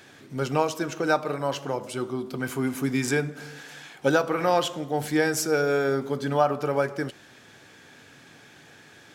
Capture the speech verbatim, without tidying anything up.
Mas nós temos que olhar para nós próprios, é o que eu também fui, fui dizendo, olhar para nós com confiança, continuar o trabalho que temos.